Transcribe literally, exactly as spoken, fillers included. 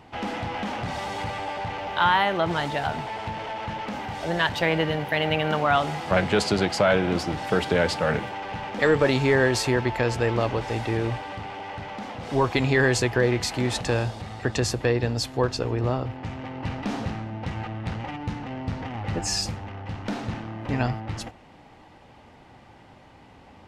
I love my job. I would not trade it in for anything in the world. I'm just as excited as the first day I started. Everybody here is here because they love what they do. Working here is a great excuse to participate in the sports that we love. It's, you know, it's